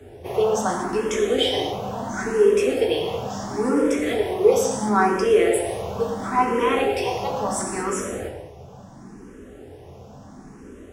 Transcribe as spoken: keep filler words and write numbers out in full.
Things like intuition, creativity, willing to kind of risk new ideas with pragmatic technical skills